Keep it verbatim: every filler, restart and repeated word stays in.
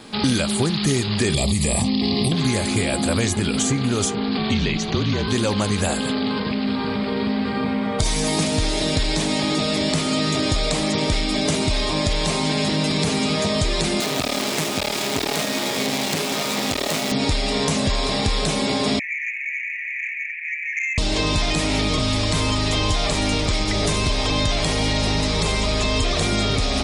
La fuente de la vida. Un viaje a través de los siglos y la historia de la humanidad.